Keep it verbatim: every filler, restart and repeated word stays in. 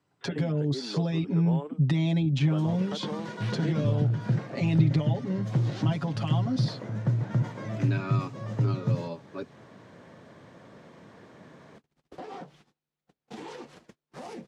to go Slayton, Danny Jones, to go Andy Dalton, Michael Thomas? No, not at all. Like,